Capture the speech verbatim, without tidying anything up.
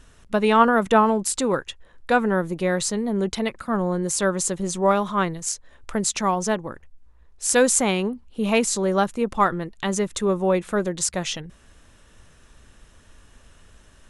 By the honor of Donald Stewart, Governor of the garrison and Lieutenant Colonel in the service of His Royal Highness, Prince Charles Edward. So saying, he hastily left the apartment as if to avoid further discussion.